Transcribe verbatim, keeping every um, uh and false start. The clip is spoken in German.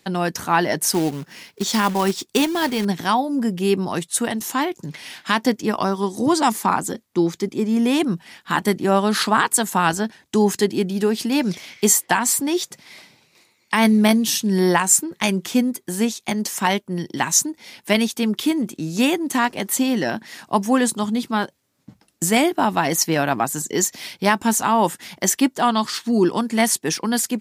neutral erzogen. Ich habe euch immer den Raum gegeben, euch zu entfalten. Hattet ihr eure rosa Phase, durftet ihr die leben. Hattet ihr eure schwarze Phase, durftet ihr die durchleben. Ist das nicht ein Menschen lassen, ein Kind sich entfalten lassen? Wenn ich dem Kind jeden Tag erzähle, obwohl es noch nicht mal selber weiß, wer oder was es ist, ja, pass auf, es gibt auch noch schwul und lesbisch und es gibt